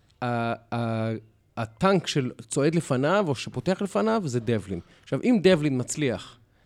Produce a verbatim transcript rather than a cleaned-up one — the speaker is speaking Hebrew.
הטנק של צועד לפניו או שפותח לפניו זה דבלין. עכשיו, אם דבלין מצליח